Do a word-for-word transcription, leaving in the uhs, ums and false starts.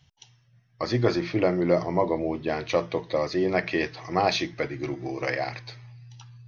Az igazi fülemüle a maga módján csattogta az énekét, a másik pedig rugóra járt.